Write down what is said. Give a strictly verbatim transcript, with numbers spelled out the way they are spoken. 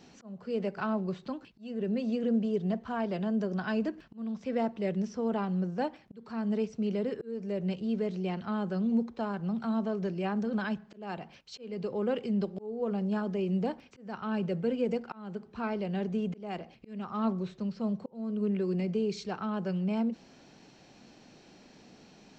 Soňky edek awgustyň ýigirme ýigirme birine paýlanandygyny aýdyp, munyň sebäplerini soranmyzda dukan resmileri özlerine iýerilýän azyň mukdarynyň azaldylýandygyny aýtdylar. Şeýle-de olar indi gowy bolan ýagdaýynda size aýda bir gedek azyk paýlanar diýdiler. Ýöne awgustyň soňky on günlügine değişli azyň näme